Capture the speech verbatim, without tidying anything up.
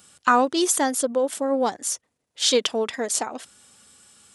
I'll be sensible for once, she told herself.